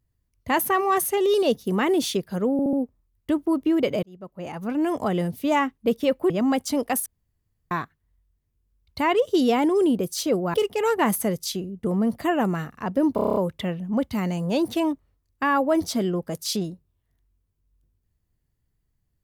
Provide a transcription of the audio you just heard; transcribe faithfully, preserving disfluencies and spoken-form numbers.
Ta samo asali ne kimanin shekaru dubu biyu da ɗari bakwai a birnin Olympia da ke kudu yammacin ƙasar. Tarihi ya nuni da cewa ƙirƙiro gasar ce domin karrama abin bautar mutanen yankin a wancan lokaci.